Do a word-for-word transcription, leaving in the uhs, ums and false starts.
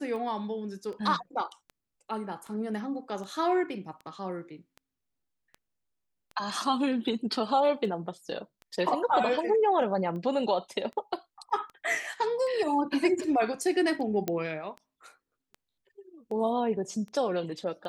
영화 안 봐본 지 좀 아, 아니다. 아니다. 작년에 한국 가서 하얼빈 봤다. 하얼빈. 아, 하얼빈. 저 하얼빈 안 봤어요. 제가 아, 생각보다 하얼빈. 한국 영화를 많이 안 보는 것 같아요. 한국 영화 기생충 말고 최근에 본 거 뭐예요? 와, 이거 진짜 어려운데. 저 약간